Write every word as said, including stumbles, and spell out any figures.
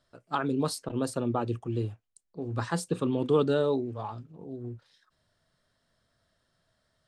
اعمل ماستر مثلا بعد الكليه، وبحثت في الموضوع ده وبع- و...